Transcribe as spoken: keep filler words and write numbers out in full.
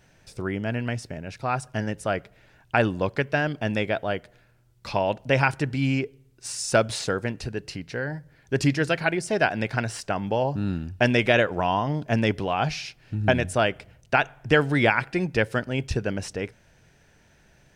three men in my Spanish class, and it's like I look at them and they get like called. They have to be subservient to the teacher. The teacher's like, how do you say that? And they kind of stumble mm. and they get it wrong and they blush. Mm-hmm. And it's like that they're reacting differently to the mistake.